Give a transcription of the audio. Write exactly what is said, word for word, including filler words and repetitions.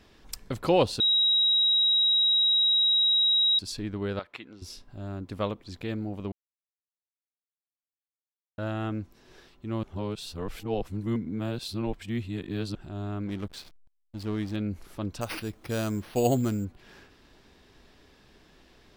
Of course. To see the way that Keaton's uh, developed his game over the um, you know, um, he looks as though he's in fantastic um, form, and